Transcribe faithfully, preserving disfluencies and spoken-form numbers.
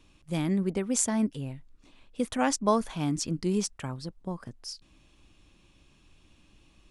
Then, with a resigned air, he thrust both hands into his trouser pockets.